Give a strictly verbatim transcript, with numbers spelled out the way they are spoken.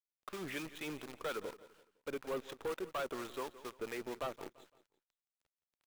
Conclusion seemed incredible, but it was supported by the results of the naval battles.